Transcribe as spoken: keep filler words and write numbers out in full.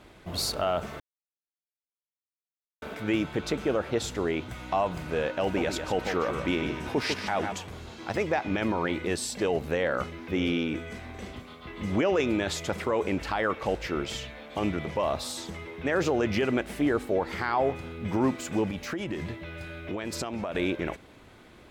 Uh, the particular history of the L D S culture of being pushed out, I think that memory is still there. The willingness to throw entire cultures under the bus. There's a legitimate fear for how groups will be treated when somebody, you know,